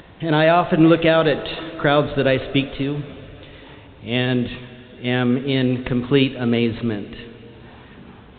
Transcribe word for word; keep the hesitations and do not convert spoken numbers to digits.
And I often look out at crowds that I speak to and am in complete amazement.